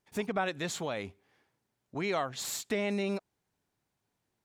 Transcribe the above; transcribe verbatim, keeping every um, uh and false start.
Think about it this way. We are standing